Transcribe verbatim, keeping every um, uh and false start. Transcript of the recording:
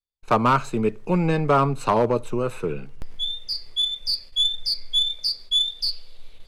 vermag sie mit unnennbarem Zauber zu erfüllen.